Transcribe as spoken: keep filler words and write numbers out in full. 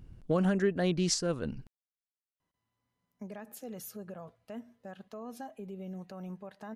one hundred ninety-seven. Grazie alle sue grotte, Pertosa è divenuta un importante